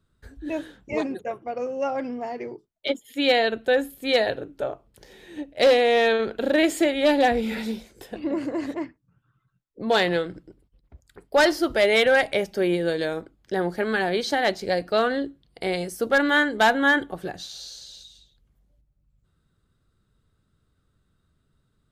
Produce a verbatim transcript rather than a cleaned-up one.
Lo siento, bueno, perdón, Maru. Es cierto, es cierto. Eh, re sería la violita. Bueno, ¿cuál superhéroe es tu ídolo? ¿La Mujer Maravilla, la Chica de Cole, eh, Superman, Batman o Flash?